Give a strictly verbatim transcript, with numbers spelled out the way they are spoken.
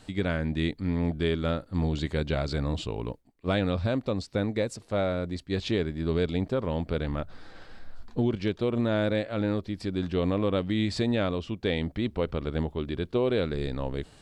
i grandi mh, della musica jazz e non solo. Lionel Hampton, Stan Getz, fa dispiacere di doverli interrompere, ma urge tornare alle notizie del giorno. Allora vi segnalo su Tempi, poi parleremo col direttore alle nove